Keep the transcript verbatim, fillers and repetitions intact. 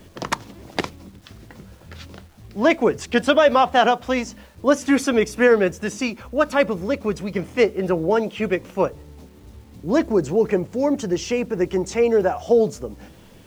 Liquids. Could somebody mop that up, please? Let's do some experiments to see what type of liquids we can fit into one cubic foot. Liquids will conform to the shape of the container that holds them.